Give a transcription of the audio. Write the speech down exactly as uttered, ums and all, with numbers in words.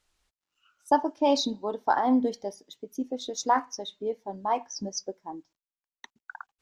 Suffocation wurde vor allem durch das spezifische Schlagzeugspiel von Mike Smith bekannt.